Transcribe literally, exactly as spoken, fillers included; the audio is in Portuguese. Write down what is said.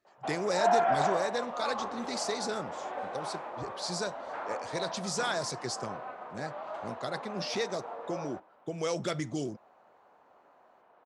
Tem o Éder, mas o Éder é um cara de trinta e seis anos. Então você precisa relativizar essa questão, né? É um cara que não chega como, como é o Gabigol.